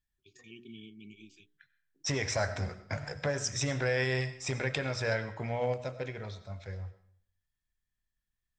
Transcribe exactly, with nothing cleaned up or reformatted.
Es algo que me, me dice. Sí, exacto. Pues siempre, siempre que no sea algo como tan peligroso, tan feo.